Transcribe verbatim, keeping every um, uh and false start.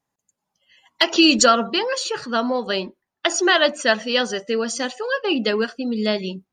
Ad k-yeǧǧ Rebbi a ccix d amuḍin, asmi ara d-terr tyaziḍt i wasertu ad ak-d-awiɣ timellalin.